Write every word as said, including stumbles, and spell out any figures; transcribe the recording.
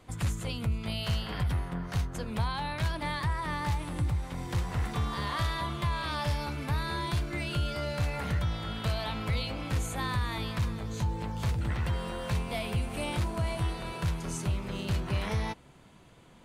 to see me tomorrow night. I'm not a mind reader, but I'm reading the signs that you can't wait to see me again.